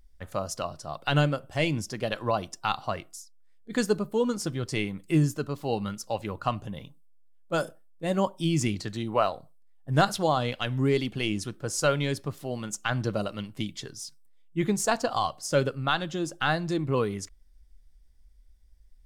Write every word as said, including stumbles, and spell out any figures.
my first startup, and I'm at pains to get it right at Heights, because the performance of your team is the performance of your company. But they're not easy to do well, and that's why I'm really pleased with Personio's performance and development features. You can set it up so that managers and employees